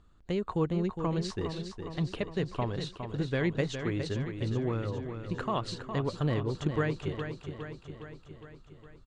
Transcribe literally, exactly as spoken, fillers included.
They accordingly promised this, and kept their promise for the very best reason in the world, because they were unable to break it.